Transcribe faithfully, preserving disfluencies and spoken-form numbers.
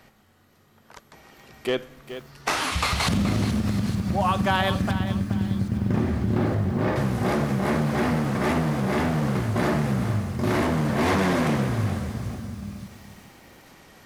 Geht, geht. Boah, geil, geil, geil.